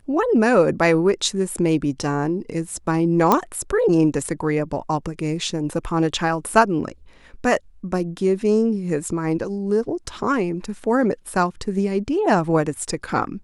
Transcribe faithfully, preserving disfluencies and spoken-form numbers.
One mode by which this may be done is by not springing disagreeable obligations upon a child suddenly, but by giving his mind a little time to form itself to the idea of what is to come,